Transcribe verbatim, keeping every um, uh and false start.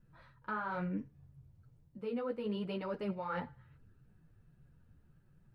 Um, they know what they need. They know what they want.